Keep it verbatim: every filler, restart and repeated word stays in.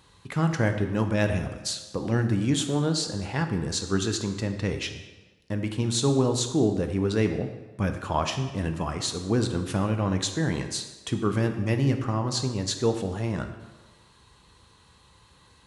He contracted no bad habits, but learned the usefulness and happiness of resisting temptation, and became so well schooled that he was able, by the caution and advice of wisdom founded on experience, to prevent many a promising and skillful hand.